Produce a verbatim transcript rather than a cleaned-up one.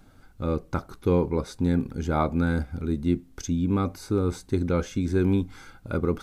takto vlastně žádné lidi přijímat z těch dalších zemí